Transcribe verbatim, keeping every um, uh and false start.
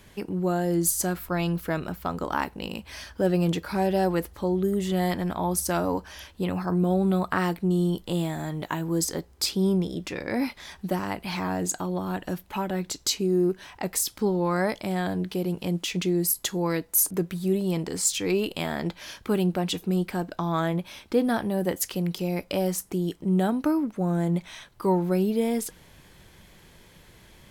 was suffering from a fungal acne, living in Jakarta with pollution and also, you know, hormonal acne. And I was a teenager that has a lot of product to explore and getting introduced towards the beauty industry and putting a bunch of makeup on. Did not know that skincare is the number one greatest